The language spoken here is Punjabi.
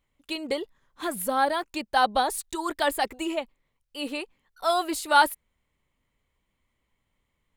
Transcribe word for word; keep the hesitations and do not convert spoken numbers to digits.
ਕੀੰਡਲ ਹਜ਼ਾਰਾਂ ਕਿਤਾਬਾਂ ਸਟੋਰ ਕਰ ਸਕਦੀ ਹੈ। ਇਹ ਅਵਿਸ਼ਵਾਸ!